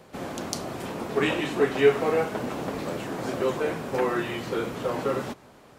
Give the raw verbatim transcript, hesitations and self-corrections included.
What do you use for a geocoder? Is it built in, or are you using cell service?